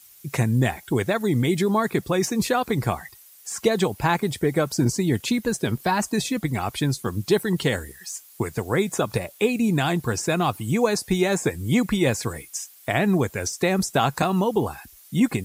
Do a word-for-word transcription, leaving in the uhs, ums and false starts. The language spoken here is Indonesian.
Connect with every major marketplace and shopping cart. Schedule package pickups and see your cheapest and fastest shipping options from different carriers, with rates up to eighty-nine percent off U S P S and U P S rates. And with the Stamps dot com mobile app, you can